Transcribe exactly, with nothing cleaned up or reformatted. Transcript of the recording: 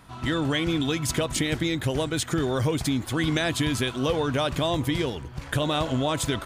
Your reigning Leagues Cup champion Columbus Crew are hosting three matches at Lower dot com Field. Come out and watch the